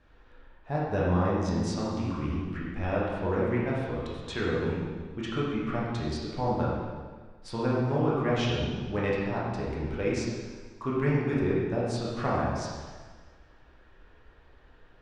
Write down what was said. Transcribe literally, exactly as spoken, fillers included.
had their minds in some degree prepared for every effort of tyranny which could be practiced upon them, so that no aggression, when it had taken place, could bring with it that surprise